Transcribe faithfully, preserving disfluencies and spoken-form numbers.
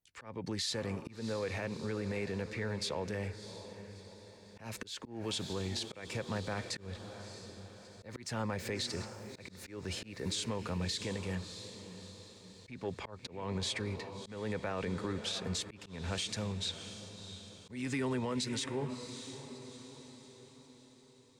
was probably setting, even though it hadn't really made an appearance all day. Half the school was ablaze, but I kept my back to it. Every time I faced it, I could feel the heat and smoke on my skin again. People parked along the street, milling about in groups and speaking in hushed tones. Were you the only ones in the school?